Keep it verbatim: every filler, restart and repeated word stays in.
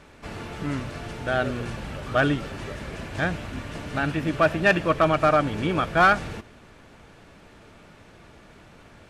hmm, dan Bali. Eh? Nah, antisipasinya di Kota Mataram ini maka